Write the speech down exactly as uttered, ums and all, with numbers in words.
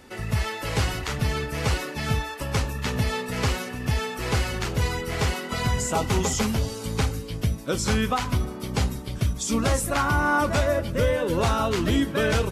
Salto su, si va sulle strade della libertà.